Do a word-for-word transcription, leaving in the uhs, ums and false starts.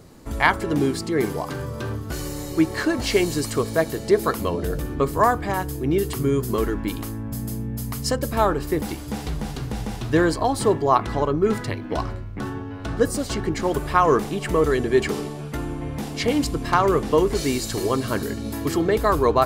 after the Move steering block. We could change this to affect a different motor, but for our path, we needed to move motor B. Set the power to fifty. There is also a block called a Move Tank block. This lets you control the power of each motor individually. Change the power of both of these to one hundred, which will make our robot